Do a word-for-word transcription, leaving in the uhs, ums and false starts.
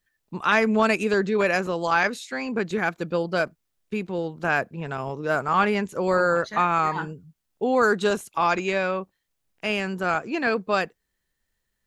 I want to either do it as a live stream, but you have to build up people that, you know, an audience, or oh, um yeah. or just audio. And uh, you know, but